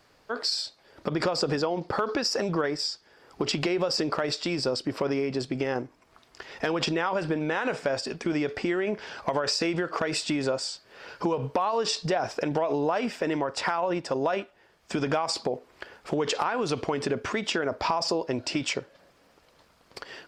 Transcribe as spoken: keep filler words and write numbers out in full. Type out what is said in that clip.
works, but because of his own purpose and grace, which he gave us in Christ Jesus before the ages began, and which now has been manifested through the appearing of our Savior Christ Jesus, who abolished death and brought life and immortality to light through the gospel, for which I was appointed a preacher, an apostle, and teacher.